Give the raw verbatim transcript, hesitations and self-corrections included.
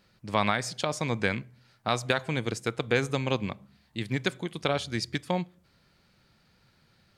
дванайсет часа на ден аз бях в университета без да мръдна. И в дните, в които трябваше да изпитвам,